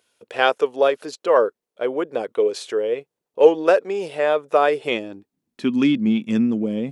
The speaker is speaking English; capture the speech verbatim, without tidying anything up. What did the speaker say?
The path of life is dark, I would not go astray. Oh, let me have thy hand to lead me in the way.